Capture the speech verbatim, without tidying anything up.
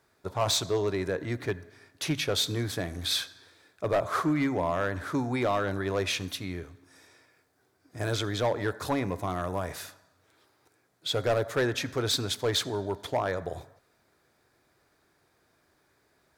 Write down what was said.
the possibility that you could teach us new things about who you are and who we are in relation to you. And as a result, your claim upon our life. So God, I pray that you put us in this place where we're pliable.